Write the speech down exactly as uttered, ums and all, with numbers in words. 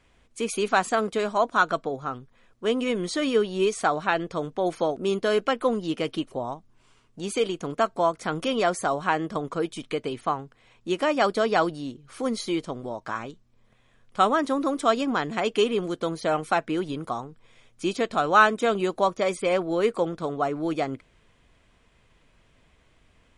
即使發生最可怕嘅暴行，永遠唔需要以仇恨同報復面對不公義嘅結果。以色列同德國曾經有仇恨同拒絕嘅地方，而家有咗友誼、寬恕同和解。台灣總統蔡英文喺紀念活動上發表演講，指出台灣將與國際社會共同維護人